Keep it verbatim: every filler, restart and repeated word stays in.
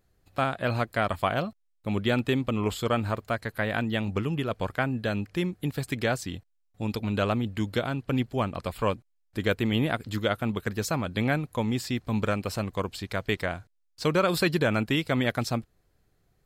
L H K Rafael, kemudian tim penelusuran harta kekayaan yang belum dilaporkan, dan tim investigasi untuk mendalami dugaan penipuan atau fraud. Tiga tim ini juga akan bekerja sama dengan Komisi Pemberantasan Korupsi K P K. Saudara, usai jeda nanti kami akan sampaikan